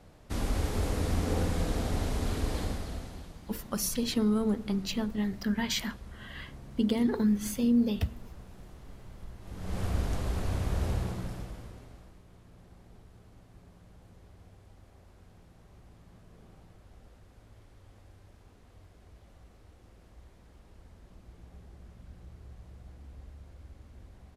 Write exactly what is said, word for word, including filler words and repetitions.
of Ossetian women and children to Russia began on the same day.